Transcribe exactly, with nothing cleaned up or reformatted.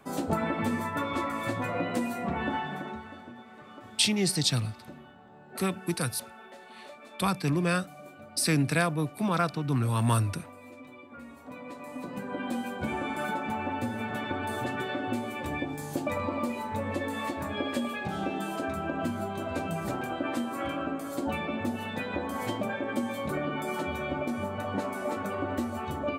Cine este cealaltă? Că, uitați, toată lumea se întreabă cum arată, domnule, o amantă.